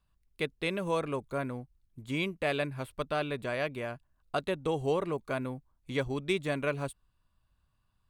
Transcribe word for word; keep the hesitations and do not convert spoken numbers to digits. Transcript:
ਕਿ ਤਿੰਨ ਹੋਰ ਲੋਕਾਂ ਨੂੰ ਜੀਨ ਟੈਲਨ ਹਸਪਤਾਲ ਲਿਜਾਇਆ ਗਿਆ ਅਤੇ ਦੋ ਹੋਰ ਲੋਕਾਂ ਨੂੰ ਯਹੂਦੀ ਜਨਰਲ ਹਸਪ